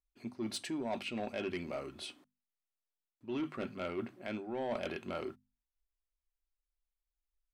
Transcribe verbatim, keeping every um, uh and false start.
includes two optional editing modes: Blueprint mode and Raw Edit mode.